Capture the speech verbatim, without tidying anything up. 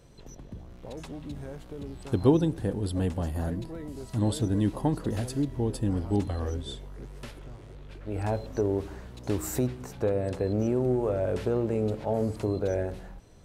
The building pit was made by hand, and also the new concrete had to be brought in with wheelbarrows. We had to, to fit the, the new uh, building onto the